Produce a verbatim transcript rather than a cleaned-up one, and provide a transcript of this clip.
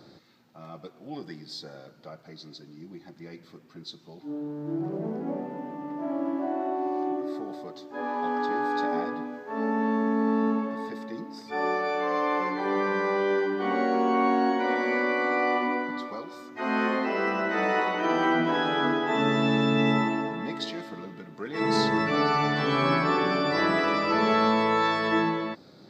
Uh, but all of these uh, diapasons are new. We have the eight-foot principle, a four-foot octave to add, a fifteenth, a twelfth, a mixture for a little bit of brilliance.